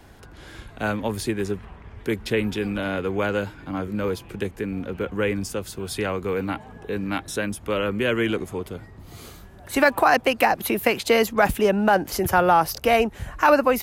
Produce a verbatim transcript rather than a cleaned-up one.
Um, obviously, there's a big change in uh, the weather, and I've noticed predicting a bit of rain and stuff, so we'll see how we go in that in that sense. But um, yeah, really looking forward to it. So you've had quite a big gap between fixtures, roughly a month since our last game. How are the boys